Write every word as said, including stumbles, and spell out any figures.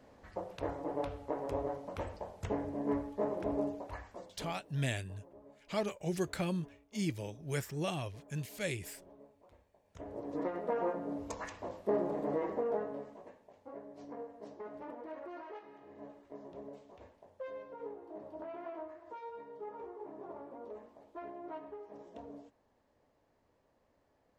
Taught men how to overcome evil with love and faith.